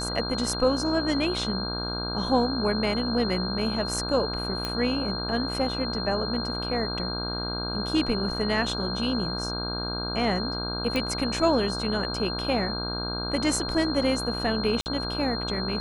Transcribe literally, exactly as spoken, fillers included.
rights at the disposal of the nation, a home where men and women may have scope for free and unfettered development of character, in keeping with the national genius, and, if its controllers do not take care, the discipline that is the foundation of character may